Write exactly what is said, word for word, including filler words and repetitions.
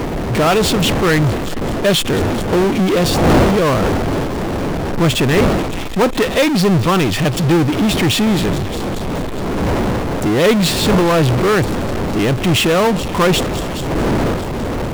Goddess of Spring, Esther, O E S T E R. Question eight. What do eggs and bunnies have to do with the Easter season? The eggs symbolize birth. The empty shell, Christ